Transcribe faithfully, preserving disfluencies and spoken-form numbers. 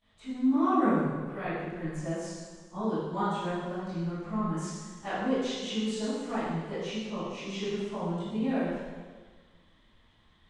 "Tomorrow!" cried the Princess, all at once recollecting her promise, at which she was so frightened that she thought she should have fallen to the earth.